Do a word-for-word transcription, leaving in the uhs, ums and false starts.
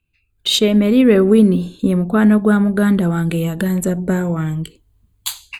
Tushemerirwe Winnie ye mukwano gwa muganda wange eyaganza bba wange.